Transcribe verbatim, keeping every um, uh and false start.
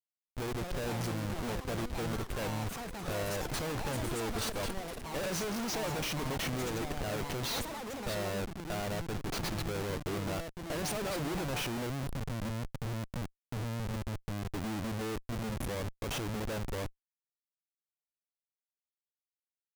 Made the tens and make Betty play with the tens. Uh, it's always fun to do all this stuff. It's, it's the sort of mission that makes you really like the characters, uh, and I think it succeeds very well doing that. And it's like that weird mission, you know, that you, you made, you made for, or should have made them for.